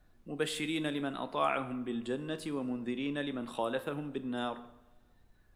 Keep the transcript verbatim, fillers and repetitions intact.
مبشرين لمن أطاعهم بالجنة ومنذرين لمن خالفهم بالنار.